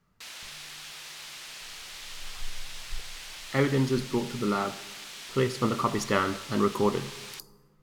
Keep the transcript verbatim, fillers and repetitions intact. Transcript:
Evidence is brought to the lab, placed on the copy stand, and recorded.